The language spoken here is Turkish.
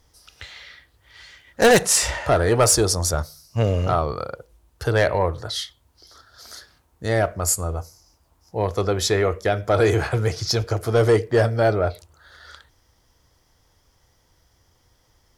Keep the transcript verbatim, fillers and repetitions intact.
Evet. Parayı basıyorsun sen. Hmm. Al. Pre-order. Niye yapmasın adam? Ortada bir şey yokken parayı vermek için kapıda bekleyenler var.